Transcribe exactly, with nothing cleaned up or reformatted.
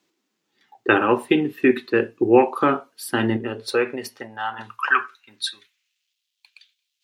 Daraufhin fügte Walker seinem Erzeugnis den Namen "Club" hinzu.